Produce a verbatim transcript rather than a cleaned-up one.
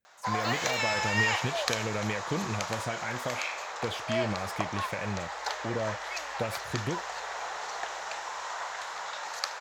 mehr Mitarbeiter, mehr Schnittstellen oder mehr Kunden hat, was halt einfach das Spiel maßgeblich verändert. Oder das Produkt